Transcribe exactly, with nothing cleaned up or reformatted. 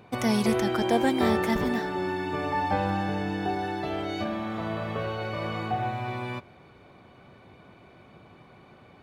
といると言葉が浮かぶの。